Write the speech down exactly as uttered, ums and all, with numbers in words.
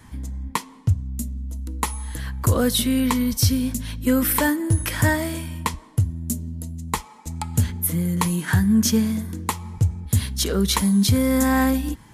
过去日记又翻开，字里行间就趁着爱。